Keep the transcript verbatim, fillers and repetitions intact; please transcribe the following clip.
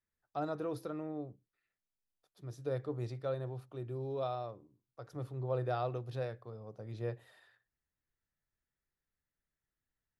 Ale na druhou stranu jsme si to jako vyříkali nebo v klidu a pak jsme fungovali dál dobře, jako jo, takže